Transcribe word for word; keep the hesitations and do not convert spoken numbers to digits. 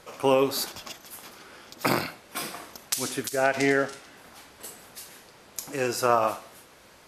close. What you've got here is uh,